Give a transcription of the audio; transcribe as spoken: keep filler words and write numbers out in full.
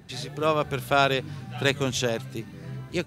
Ci si prova per fare tre concerti. Io